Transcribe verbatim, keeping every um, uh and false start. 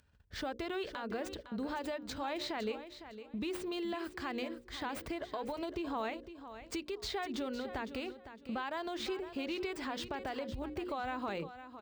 সতেরোই আগস্ট দু হাজার ছয় সালে বিসমিল্লাহ খানের স্বাস্থ্যের অবনতি হওয়ায় চিকিৎসার জন্য তাকে বারাণসীর হেরিটেজ হাসপাতালে ভর্তি করা হয়।